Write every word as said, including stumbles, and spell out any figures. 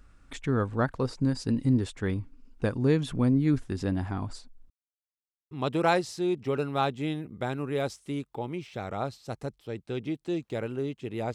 mixture of recklessness and industry that lives when youth is in a house. مدوراے سۭتۍ جوڑن واجیٚنۍ بین الریاستی قومی شاہراہ ستھ ہتھ ژۄیتأجی تہٕ کیرلٕچ ریاست